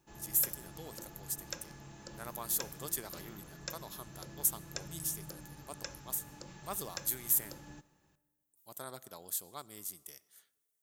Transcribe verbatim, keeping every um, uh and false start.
実績などを比較をしてみて、ななばん勝負どちらが有利なのかの判断の参考にしていただければと思います。まずは順位戦。渡辺明王将が名人で、